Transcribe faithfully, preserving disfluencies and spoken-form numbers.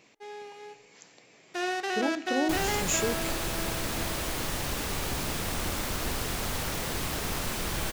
Трум-трум, щелк.